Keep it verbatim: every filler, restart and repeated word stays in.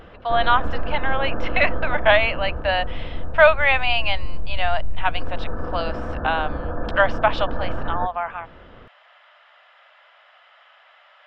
People in Austin can relate to, right? Like the programming and, you know, having such a close um, or a special place in all of our hearts.